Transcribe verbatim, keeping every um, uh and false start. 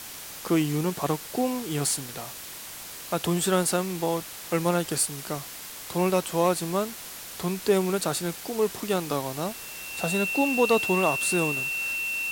그 이유는 바로 꿈이었습니다. 아, 돈 싫어하는 사람은 뭐 얼마나 있겠습니까? 돈을 다 좋아하지만 돈 때문에 자신의 꿈을 포기한다거나 자신의 꿈보다 돈을 앞세우는